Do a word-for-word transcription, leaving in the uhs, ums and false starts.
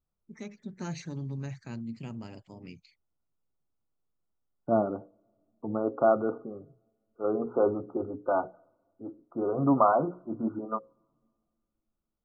O que é que tu tá achando do mercado de trabalho atualmente? Cara, o mercado, assim, eu enxergo que ele tá querendo mais, exigindo